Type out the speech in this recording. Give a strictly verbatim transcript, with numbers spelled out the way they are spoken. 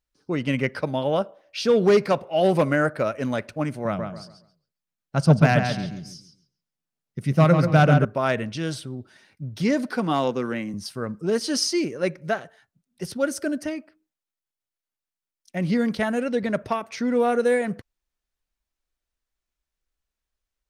What, are you going to get Kamala? She'll wake up all of America in like twenty-four hours. That's how That's bad, bad she is. If you thought it was bad under Biden, just give Kamala the reins for him. Let's just see. Like that, it's what it's going to take. And here in Canada, they're going to pop Trudeau out of there and